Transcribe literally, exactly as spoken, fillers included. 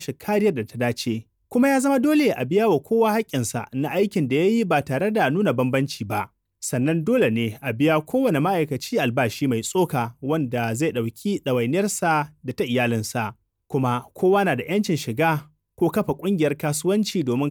shi kariyar da ta dace. Kuma ya zama dole a biya wa kowa haƙƙinsa na aikin da ya yi ba tare da nuna bambanci ba. Sannan dole ne a biya kowane ma'aikaci albashi mai tsoka wanda zai ɗauki ɗawainiyarsa da ta iyalinsa. Kuma kowa na da ‘yancin shiga ko kafa ƙungiyar kasuwanci domin